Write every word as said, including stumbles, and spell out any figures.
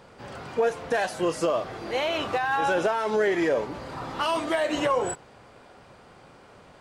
What? That's what's up. There you go. It says I'm radio. I'm radio.